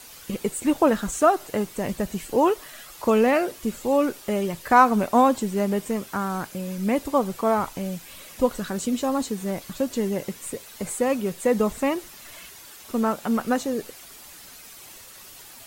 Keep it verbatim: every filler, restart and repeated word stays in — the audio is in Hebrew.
הצליחו לחסות את, את התפעול, כולל תפעול יקר מאוד, שזה בעצם המטרו וכל הטורקס החדשים שם, שזה, אני חושבת שזה הישג יוצא דופן. כלומר, מה ש...